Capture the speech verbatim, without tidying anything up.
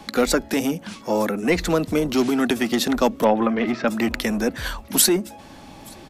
कर सकते हैं और नेक्स्ट मंथ में जो भी नोटिफिकेशन का प्रॉब्लम है इस अपडेट के अंदर उसे